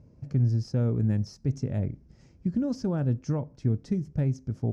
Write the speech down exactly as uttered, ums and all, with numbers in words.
seconds or so and then spit it out. You can also add a drop to your toothpaste before